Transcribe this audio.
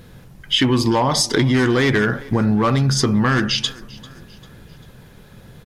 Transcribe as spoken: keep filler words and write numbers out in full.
She was lost a year later when running submerged.